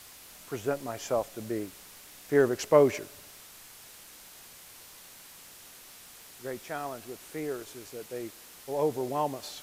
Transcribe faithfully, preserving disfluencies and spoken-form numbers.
present myself to be. Fear of exposure. The great challenge with fears is that they will overwhelm us.